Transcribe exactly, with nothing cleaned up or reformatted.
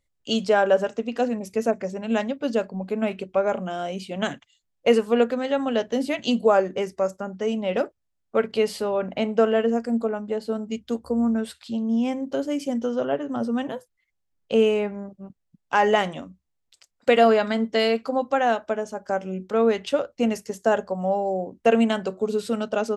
y ya las certificaciones que saques en el año, pues ya como que no hay que pagar nada adicional. Eso fue lo que me llamó la atención. Igual es bastante dinero, porque son en dólares acá en Colombia son di tú como unos quinientos seiscientos dólares más o menos em, al año. Pero obviamente como para, para sacarle el provecho, tienes que estar como terminando cursos uno tras